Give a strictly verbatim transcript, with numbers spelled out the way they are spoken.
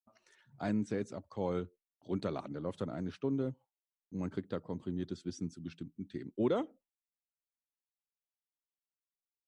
einen Sales-Up-Call runterladen. Der läuft dann eine Stunde und man kriegt da komprimiertes Wissen zu bestimmten Themen. Oder